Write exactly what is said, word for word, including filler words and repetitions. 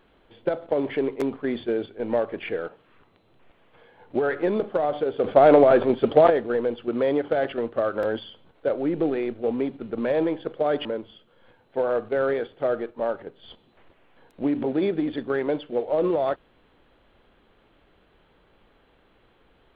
step function increases in market share. We're in the process of finalizing supply agreements with manufacturing partners that we believe will meet the demanding supply chains for our various target markets. We believe these agreements will unlock